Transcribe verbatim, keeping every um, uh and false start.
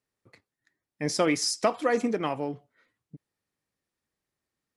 And so he stopped writing the novel,